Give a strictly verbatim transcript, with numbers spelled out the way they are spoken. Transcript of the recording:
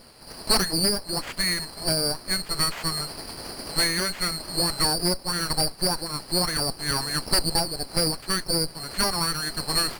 putting a lot more steam uh, into this, and the engine would uh, operate at about five hundred forty R P M. You couple that with a power takeoff and the generator, you can produce